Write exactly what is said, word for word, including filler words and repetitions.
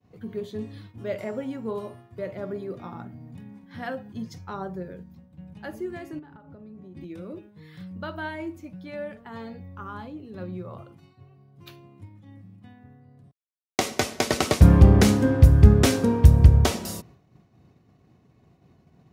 Education, wherever you go, wherever you are, help each other. I'll see you guys in my upcoming video. Bye bye, take care, and I love you all.